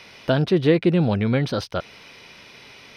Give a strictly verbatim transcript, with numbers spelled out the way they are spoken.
तांचे जे कितें मॉन्युमँट्स आसतात